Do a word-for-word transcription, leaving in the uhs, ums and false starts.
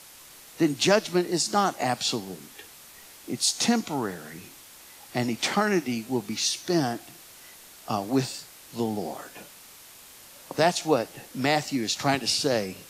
then judgment is not absolute. It's temporary, and eternity will be spent uh, with the Lord. That's what Matthew is trying to say